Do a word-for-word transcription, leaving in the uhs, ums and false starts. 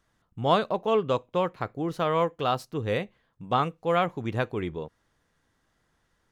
মই অকল ডক্টৰ ঠাকুৰ ছাৰৰ ক্লাছটোহে বাংক কৰাৰ সুবিধা কৰিব